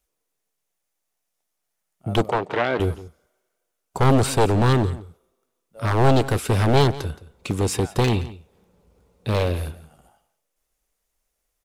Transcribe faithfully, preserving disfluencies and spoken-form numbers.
Do contrário, como ser humano, a única ferramenta que você tem é